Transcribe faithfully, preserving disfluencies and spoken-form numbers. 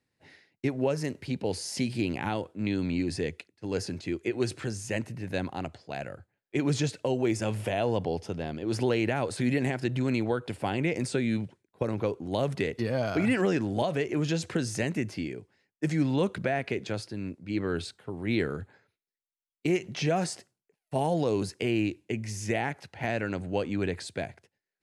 it wasn't people seeking out new music to listen to. It was presented to them on a platter. It was just always available to them. It was laid out. So you didn't have to do any work to find it. And so you, quote unquote, loved it. Yeah. But you didn't really love it. It was just presented to you. If you look back at Justin Bieber's career, it just follows a exact pattern of what you would expect.